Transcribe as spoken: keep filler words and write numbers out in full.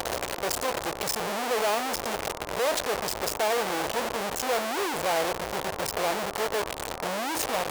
postopki, ki so bili v javnosti večkrat izpostavljeni, kjer policija ni izvajala takih preiskovanja ukrepov, nismo